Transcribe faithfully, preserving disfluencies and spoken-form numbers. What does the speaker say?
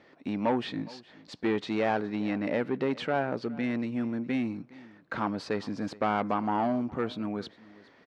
emotions, spirituality, and the everyday trials of being a human being. Conversations inspired by my own personal